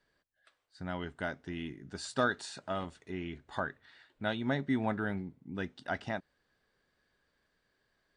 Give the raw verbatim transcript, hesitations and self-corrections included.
So now we've got the, the start of a part. Now you might be wondering, like, I can't